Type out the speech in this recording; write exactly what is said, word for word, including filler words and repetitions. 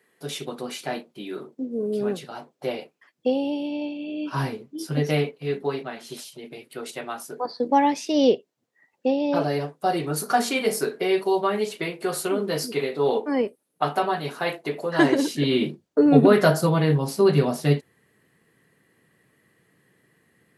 と仕事をしたいっていううんうん。気持ちがあって、ええ、いはい、そいです。れで英語を今必死で勉強してます。あ、素晴らしい。ええ、ただやっぱり難しいです。英語を毎日勉強すうんうん。るんですけれど、はい。頭に入ってこないし、うん。覚えたつもりでもすぐに忘れ